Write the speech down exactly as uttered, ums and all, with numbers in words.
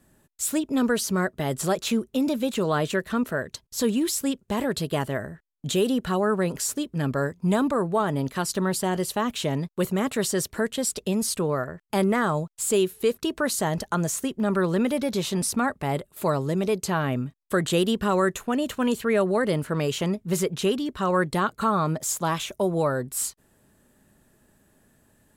Sleep Number Smart Beds let you individualize your comfort so you sleep better together. J D Power ranks Sleep Number number one in customer satisfaction with mattresses purchased in-store. And now, save fifty percent on the Sleep Number Limited Edition Smart Bed for a limited time. For J D Power twenty twenty-three award information, visit j d power dot com slash awards.